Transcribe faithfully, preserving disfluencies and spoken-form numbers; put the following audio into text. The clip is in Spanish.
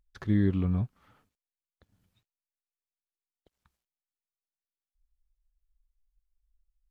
escribirlo, ¿no?